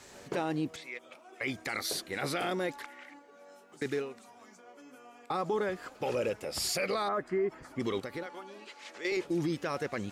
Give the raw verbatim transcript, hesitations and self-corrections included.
Tání přijel rejtarsky na zámek, by byl v táborech, povedete sedláky, ti budou taky na koních, vy uvítáte paní